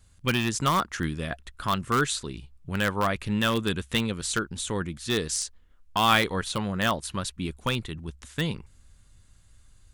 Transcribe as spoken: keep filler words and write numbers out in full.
But it is not true that, conversely, whenever I can know that a thing of a certain sort exists, I or someone else must be acquainted with the thing.